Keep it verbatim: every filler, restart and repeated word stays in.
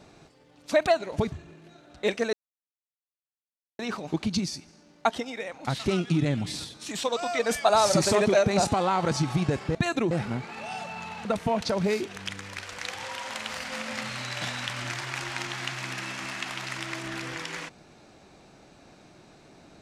Foi Pedro. Foi ele que lhe dijo. O que disse? A quem iremos? A quem iremos? Se só tu tens palavras, Se só tu eterna. tens palavras de vida eterna. Pedro, dá forte ao rei.